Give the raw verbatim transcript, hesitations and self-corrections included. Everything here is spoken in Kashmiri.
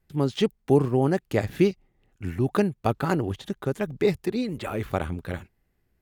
یتھ منٛز چھ پُر رونق کیفے لوٗکن پکان وٕچھنہٕ خٲطرٕ اکھ بہترین جاۓ فراہم کران۔